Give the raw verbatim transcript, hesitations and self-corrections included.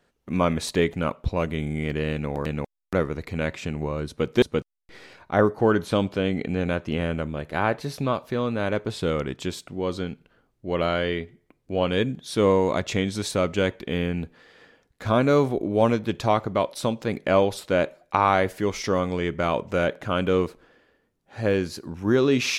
my mistake not plugging it in or in or whatever the connection was. But this, but I recorded something, and then at the end, I'm like, ah, just not feeling that episode. It just wasn't what I wanted. So I changed the subject and kind of wanted to talk about something else that I feel strongly about that kind of has really